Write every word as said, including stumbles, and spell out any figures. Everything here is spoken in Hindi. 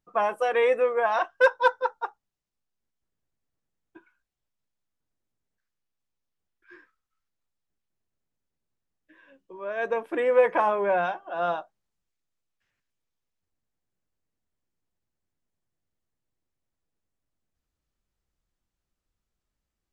पैसा नहीं दूंगा। मैं तो फ्री में खाऊंगा। हाँ।